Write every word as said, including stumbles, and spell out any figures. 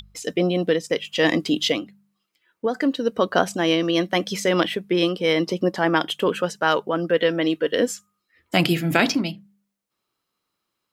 of Indian Buddhist literature and teaching. Welcome to the podcast, Naomi, and thank you so much for being here and taking the time out to talk to us about One Buddha, Many Buddhas. Thank you for inviting me.